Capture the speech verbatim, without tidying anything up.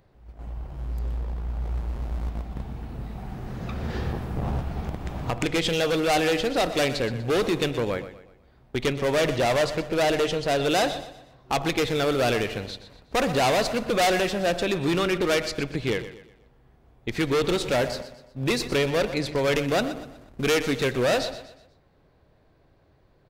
Application level validations or client side, both you can provide. We can provide JavaScript validations as well as application level validations. For JavaScript validations, actually we don't need to write script here. If you go through Struts, this framework is providing one great feature to us.